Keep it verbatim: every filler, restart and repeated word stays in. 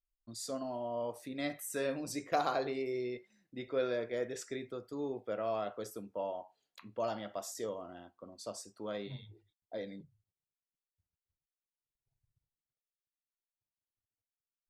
Non sono finezze musicali di quelle che hai descritto tu, però eh, questo è un po', un po' la mia passione. Ecco, non so se tu hai, Mm. hai